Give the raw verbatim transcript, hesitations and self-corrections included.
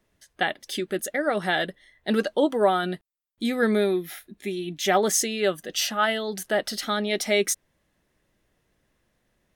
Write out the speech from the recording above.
that Cupid's arrowhead. And with Oberon, you remove the jealousy of the child that Titania takes.